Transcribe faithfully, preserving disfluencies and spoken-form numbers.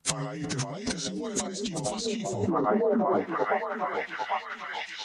Fa la hit, fa la hit, se vuole fare schifo, fa schifo.